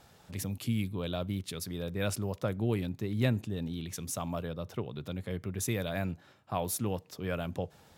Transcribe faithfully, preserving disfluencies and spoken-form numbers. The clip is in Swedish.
liksom Kygo eller Avicii och så vidare, deras låtar går ju inte egentligen i liksom samma röda tråd, utan du kan ju producera en house-låt och göra en pop